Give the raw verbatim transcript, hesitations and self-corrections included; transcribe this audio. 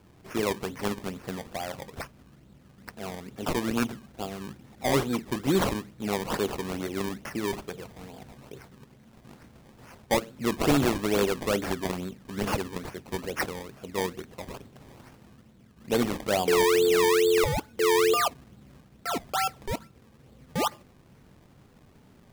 feel like they're drinking from a fire hose. Um, and so we need, um, as we produce, you know, social media, we need tools for the analysis. But the changes the way that Brexit going, initiative was the project, so I go get talking. Let me just grab